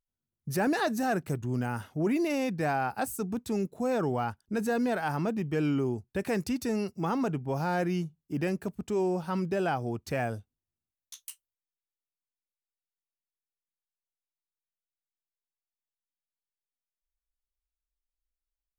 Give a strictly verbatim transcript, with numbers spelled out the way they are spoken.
Jami'ar Jihar Kaduna wuri ne da asibitin koyarwa na Jami'ar Ahmadu Bello ta kan titin Muhammadu Buhari idan ka fito Hamdala Hotel.